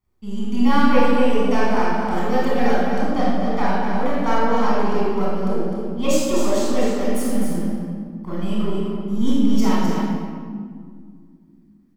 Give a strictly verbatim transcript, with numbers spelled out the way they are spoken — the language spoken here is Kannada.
ಈ ದಿನ ಬೆಳಿಗ್ಗೆ ಎದ್ದಾಗ ಪರ್ವತಗಳ ಅದ್ಭುತ ನೋಟ ನೋಡಕ್ಕಾಗುವ ಹಾಗಿರ್ಬೇಕು ಅನ್ನೋದು ಎಷ್ಟು ವರ್ಷಗಳ ಕನಸು ನಂದು. ಕೊನೆಗೂ ಈಗ ನಿಜ ಆಗಿದೆ.